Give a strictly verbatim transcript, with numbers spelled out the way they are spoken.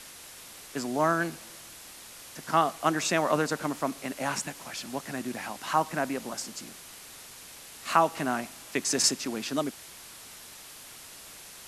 is learn to come, understand where others are coming from and ask that question. What can I do to help? How can I be a blessing to you? How can I fix this situation? Let me